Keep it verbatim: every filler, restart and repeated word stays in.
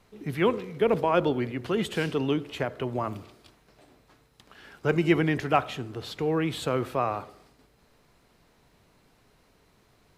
If you've got a Bible with you, please turn to Luke chapter one. Let me give an introduction, the story so far.